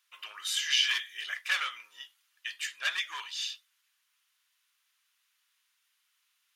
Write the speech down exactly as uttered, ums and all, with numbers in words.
dont le sujet est la calomnie est une allégorie.